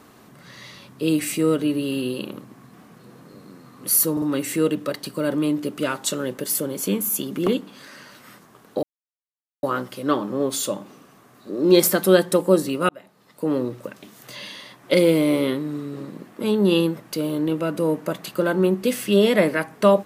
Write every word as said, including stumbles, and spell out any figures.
e i fiori, insomma i fiori particolarmente piacciono alle persone sensibili, o, o anche no, non lo so, mi è stato detto così, vabbè, comunque e, e niente, ne vado particolarmente fiera. Il rattoppo